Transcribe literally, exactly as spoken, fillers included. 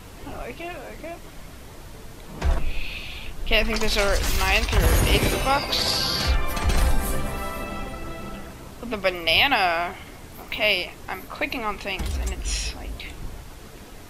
I like it, I like it. Okay, I think these are ninth or eighth bucks. The banana. Okay, I'm clicking on things and it's like